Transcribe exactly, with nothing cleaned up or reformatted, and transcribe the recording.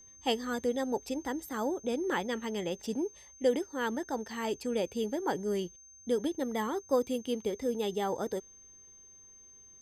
Hẹn hò từ năm một nghìn chín trăm tám mươi sáu đến mãi năm hai nghìn không trăm lẻ chín, Lưu Đức Hoa mới công khai Chu Lệ Thiên với mọi người. Được biết năm đó, cô thiên kim tiểu thư nhà giàu ở tuổi